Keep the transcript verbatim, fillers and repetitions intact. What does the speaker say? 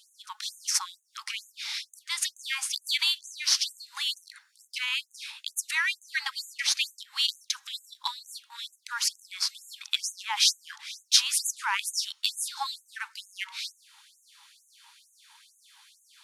will be fine, okay? This is yes, getting your streamly, okay? It's very important that we understand that we need to wait on the only person in this meeting is Yeshua, Jesus Christ. He is the Holy Spirit of God.